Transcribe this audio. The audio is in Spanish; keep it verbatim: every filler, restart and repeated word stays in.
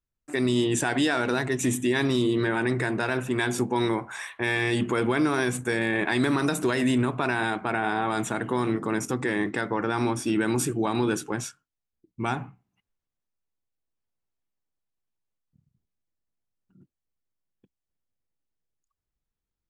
que ni sabía, ¿verdad? Que existían y me van a encantar al final, supongo. Eh, y pues bueno, este, ahí me mandas tu I D, ¿no? Para, para avanzar con, con esto que, que acordamos y vemos si jugamos después. ¿Va?